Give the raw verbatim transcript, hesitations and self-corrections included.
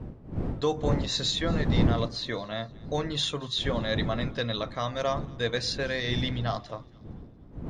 Dopo ogni sessione di inalazione, ogni soluzione rimanente nella camera deve essere eliminata.